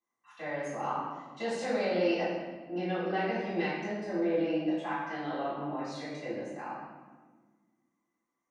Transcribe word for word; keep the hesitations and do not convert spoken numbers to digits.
After as well, just to really, uh, you know, like a humectant to really attract in a lot more moisture to the scalp.